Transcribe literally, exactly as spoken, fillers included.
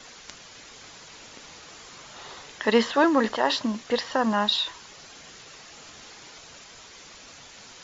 Рисуй мультяшный персонаж.